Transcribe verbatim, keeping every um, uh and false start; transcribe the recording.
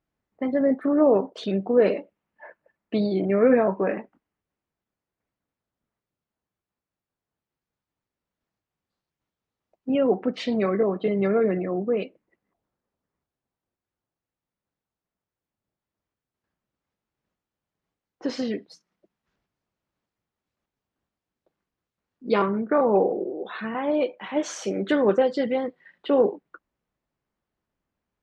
但这边猪肉挺贵，比牛肉要贵。因为我不吃牛肉，我觉得牛肉有牛味。就是羊肉还还行，就是我在这边就